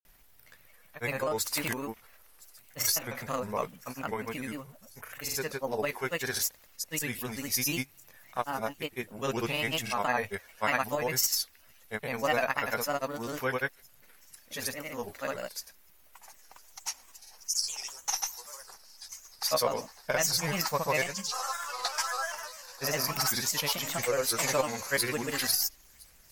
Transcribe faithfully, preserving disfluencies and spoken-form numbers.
And then goes to instead of compelling mode, I'm not going to increase it a little bit quick, just so you really see. Um, it, it will change my, my voice, and what I have set up really quick, just in a little playlist. So, as this music plays, this is just changing colors and going crazy, which is